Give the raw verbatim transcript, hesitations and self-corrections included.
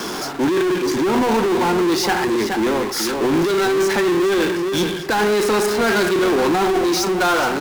우리를 부려먹으려고 하는 것이 아니고요. 온전한 삶을 이 땅에서 살아가기를 원하고 계신다라는